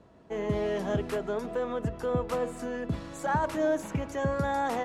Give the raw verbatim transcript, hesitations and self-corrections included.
हर कदम पे मुझको बस साथ उसके चलना है।